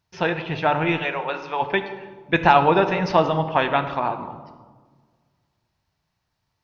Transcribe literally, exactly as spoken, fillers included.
سایر کشورهای غیر عضو اوپک به تعهدات این سازمان پایبند خواهد ماند.